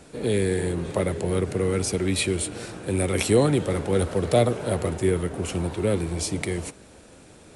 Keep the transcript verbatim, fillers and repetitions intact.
eh, para poder proveer servicios en la región y para poder exportar a partir de recursos naturales. Así que